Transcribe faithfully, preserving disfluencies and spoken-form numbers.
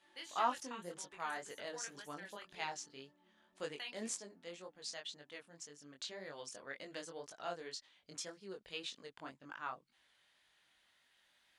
I've often been surprised at Edison's wonderful capacity for the instant visual perception of differences in materials that were invisible to others until he would patiently point them out.